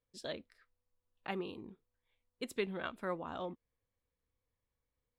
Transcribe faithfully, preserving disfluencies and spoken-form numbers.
It's like, I mean, it's been around for a while.